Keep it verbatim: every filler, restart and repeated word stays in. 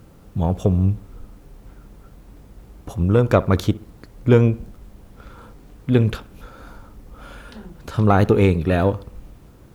หมอผมผมเริ่มกลับมาคิดเรื่องเรื่องทำร้ายตัวเองอีกแล้ว